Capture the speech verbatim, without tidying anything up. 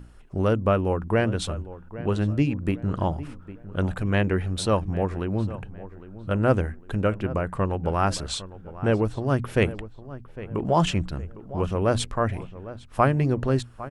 led by Lord Grandison, was indeed beaten off, and the commander himself mortally wounded. Another, conducted by Colonel Bellasis, met with a like fate, but Washington, with a less party, finding a place